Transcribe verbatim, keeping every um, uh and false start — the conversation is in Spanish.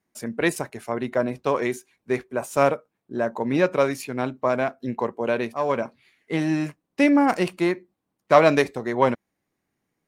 empresas que fabrican esto es desplazar la comida tradicional para incorporar esto. Ahora, el tema es que te hablan de esto, que bueno,